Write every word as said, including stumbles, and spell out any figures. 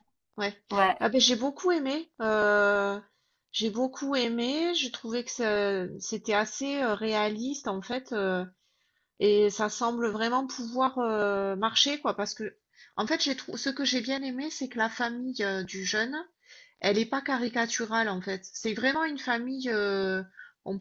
Ouais. Ouais. Ah ben, j'ai beaucoup aimé. euh, j'ai beaucoup aimé. Je trouvais que ça- c'était assez euh, réaliste en fait. euh, et ça semble vraiment pouvoir euh, marcher quoi. Parce que en fait, j'ai trou- ce que j'ai bien aimé, c'est que la famille euh, du jeune, elle est pas caricaturale en fait. C'est vraiment une famille. euh, on